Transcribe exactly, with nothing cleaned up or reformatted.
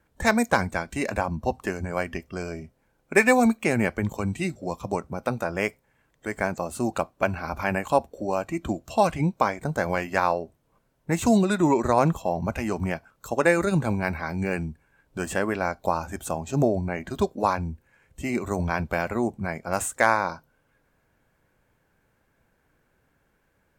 แทบไม่ต่างจากที่อดัมพบเจอในวัยเด็กเลยเรียกได้ว่ามิเกลเนี่ยเป็นคนที่หัวขบถมาตั้งแต่เล็กโดยการต่อสู้กับปัญหาภายในครอบครัวที่ถูกพ่อทิ้งไปตั้งแต่วัยเยาว์ในช่วงฤดูร้อนของมัธยมเนี่ยเขาก็ได้เริ่มทำงานหาเงินโดยใช้เวลากว่าสิบสองชั่วโมงในทุกๆวันที่โรงงานแปรรูปใน阿拉斯กา